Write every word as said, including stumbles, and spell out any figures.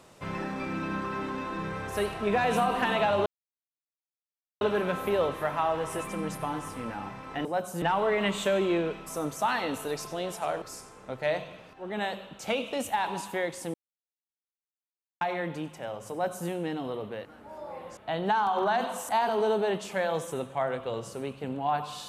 So you guys all kind of got a little, little bit of a feel for how the system responds to you now. And let's do, now we're going to show you some science that explains how it works, okay? We're going to take this atmospheric simulation to higher detail. So let's zoom in a little bit. And now let's add a little bit of trails to the particles so we can watch